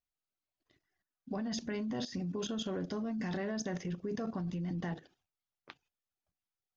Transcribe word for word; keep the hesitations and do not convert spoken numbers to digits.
Buen sprinter se impuso sobre todo en carreras del Circuito Continental.